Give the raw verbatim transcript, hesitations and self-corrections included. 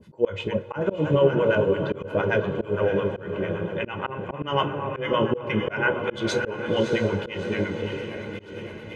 question. I don't know what I would do if I had to do it all over again. And I'm, I'm not big on looking back, because it's one thing we can't do.